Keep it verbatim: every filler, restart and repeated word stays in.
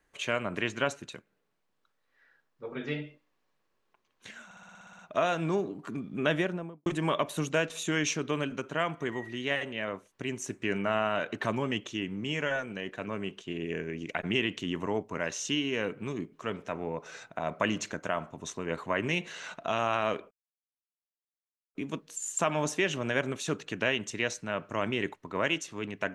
Чан, Андрей, здравствуйте. Добрый день. А, ну, наверное, мы будем обсуждать все еще Дональда Трампа, его влияние, в принципе, на экономики мира, на экономики Америки, Европы, России, ну и, кроме того, а, политика Трампа в условиях войны. А, И вот с самого свежего, наверное, все-таки, да, интересно про Америку поговорить. Вы не так